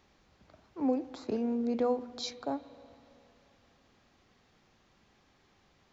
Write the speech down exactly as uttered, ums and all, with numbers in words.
мультфильм веревочка